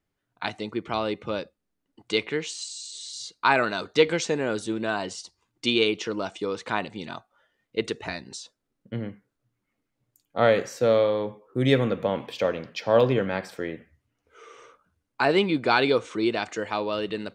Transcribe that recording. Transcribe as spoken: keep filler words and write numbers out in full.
I think we probably put Dickerson. I don't know. Dickerson and Ozuna as D H or left field is kind of, you know, it depends. Mm-hmm. All right, so who do you have on the bump starting, Charlie or Max Fried? I think you got to go Fried after how well he did in the